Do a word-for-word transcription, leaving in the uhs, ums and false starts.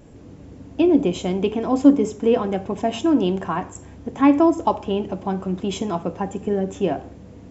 In addition they can also display on their professional name cards the titles obtained upon completion of a particular tier